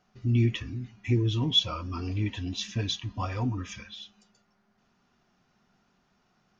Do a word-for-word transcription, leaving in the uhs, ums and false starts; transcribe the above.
Newton, he was also among Newton's first biographers.